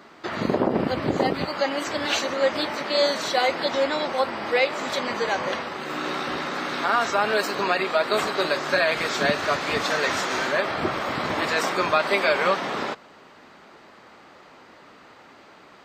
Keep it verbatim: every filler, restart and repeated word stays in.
अपनी फैमिली को कन्विंस करना शुरू कर दी क्योंकि शर्ट का जो है ना वो बहुत ब्राइट फ्यूचर नजर आता है। हाँ आसान, वैसे तुम्हारी बातों से तो लगता है कि शायद काफी अच्छा लेक्चर है, जैसे तुम बातें कर रहे हो।